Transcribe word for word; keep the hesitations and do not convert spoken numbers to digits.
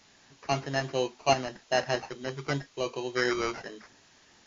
continental climate that has significant local variations.